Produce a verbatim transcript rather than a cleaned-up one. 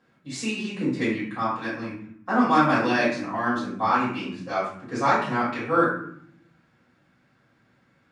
You see, he continued confidently, I don't mind my legs and arms and body being stuffed because I cannot get hurt.